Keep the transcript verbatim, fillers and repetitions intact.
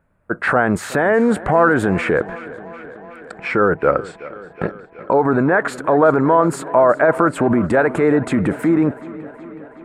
transcends partisanship. Sure it does. Over the next eleven months, our efforts will be dedicated to defeating